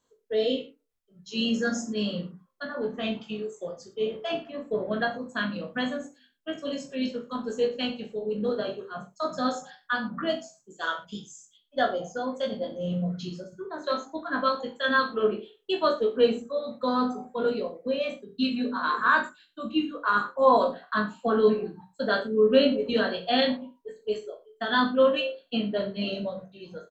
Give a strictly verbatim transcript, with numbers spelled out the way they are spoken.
Pray in Jesus' name. Father, we thank you for today. Thank you for a wonderful time in your presence. Great Holy Spirit, we've come to say thank you, for we know that you have taught us, and great is our peace. Be thou exalted in the name of Jesus. Soon as you have spoken about eternal glory, give us the grace, oh God, to follow your ways, to give you our hearts, to give you our all, and follow you, so that we will reign with you at the end, the space of eternal glory, in the name of Jesus.